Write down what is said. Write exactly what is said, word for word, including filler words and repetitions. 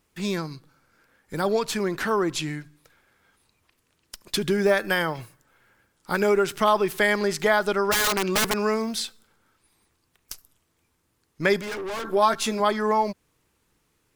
him. And I want to encourage you to do that now. I know there's probably families gathered around in living rooms, maybe at work watching while you're on